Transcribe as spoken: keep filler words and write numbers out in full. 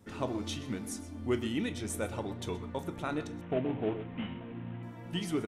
Hubble achievements were the images that Hubble took of the planet Fomalhaut B. These were the